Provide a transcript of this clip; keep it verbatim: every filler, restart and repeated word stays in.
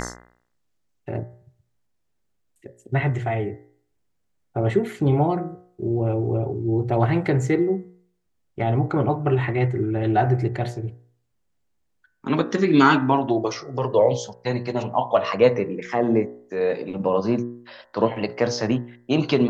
الناحيه الدفاعيه. فبشوف نيمار و... و... وتوهان كانسيلو يعني ممكن من اكبر الحاجات اللي اللي ادت للكارثه دي. انا بتفق معاك برضو، وبشوف برضو عنصر تاني كده من اقوى الحاجات اللي خلت آه، البرازيل تروح للكارثه دي. يمكن